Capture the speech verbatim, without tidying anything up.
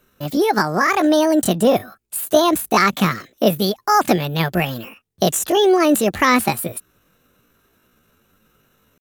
If you have a lot of mailing to do, Stamps dot com is the ultimate no-brainer. It streamlines your processes